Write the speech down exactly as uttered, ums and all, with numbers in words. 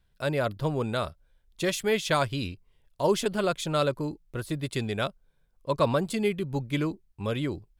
అని అర్థం ఉన్న చష్మే షాహి, ఔషధ లక్షణాలకు ప్రసిద్ధి చెందిన ఒక మంచినీటి బుగ్గిలు మరియు